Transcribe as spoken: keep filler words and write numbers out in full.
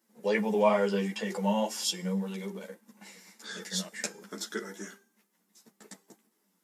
label the wires as you take them off so you know where they go back, if you're not sure. That's a good idea.